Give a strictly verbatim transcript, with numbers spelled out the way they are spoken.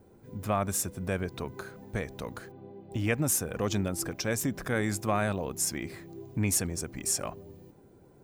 dvadeset devetog petog Jedna se rođendanska čestitka izdvajala od svih. Nisam je zapisao.